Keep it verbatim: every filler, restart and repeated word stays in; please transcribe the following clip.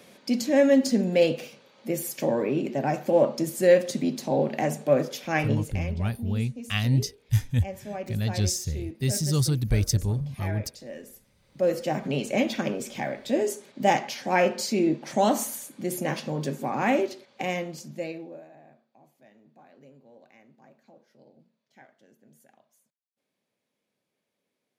Determined to make this story that I thought deserved to be told as both Chinese and right way history. and, and so I can I just say this is also debatable. I would both Japanese and Chinese characters that tried to cross this national divide, and they were often bilingual and bicultural characters themselves.